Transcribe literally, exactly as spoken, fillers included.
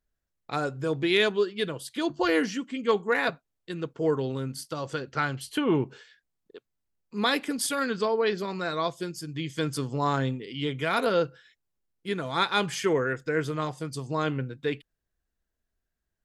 Uh, they'll be able, you know, skill players you can go grab in the portal and stuff at times too. My concern is always on that offense and defensive line. You gotta, you know, I, I'm sure if there's an offensive lineman that they